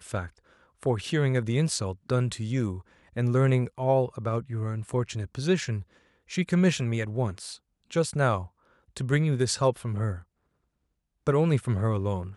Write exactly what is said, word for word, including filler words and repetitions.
fact, for hearing of the insult done to you and learning all about your unfortunate position, she commissioned me at once, just now, to bring you this help from her, but only from her alone.